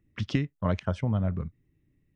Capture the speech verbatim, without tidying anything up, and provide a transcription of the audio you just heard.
impliqué dans la création d'un album.